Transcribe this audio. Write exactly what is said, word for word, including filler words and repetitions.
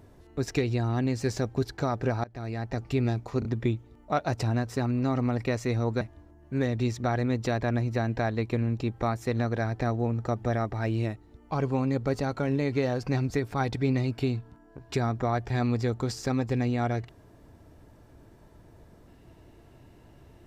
उसके यहाँ आने से सब कुछ काँप रहा था, यहाँ तक कि मैं खुद भी। और अचानक से हम नॉर्मल कैसे हो गए? मैं भी इस बारे में ज़्यादा नहीं जानता, लेकिन उनकी बात से लग रहा था वो उनका बड़ा भाई है और वो उन्हें बचा कर ले गया। उसने हमसे फाइट भी नहीं की। क्या बात है, मुझे कुछ समझ नहीं आ रहा।